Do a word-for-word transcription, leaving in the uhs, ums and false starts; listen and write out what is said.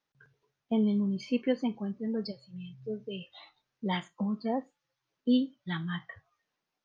En el municipio se encuentran los yacimientos de Las Ollas y La Mata.